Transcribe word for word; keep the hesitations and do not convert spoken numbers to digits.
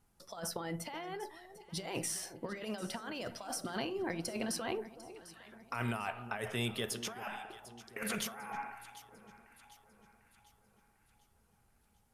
plus one ten. Jenks, we're getting Ohtani at plus money. Are you taking a swing? I'm not. I think it's a trap. It's a trap.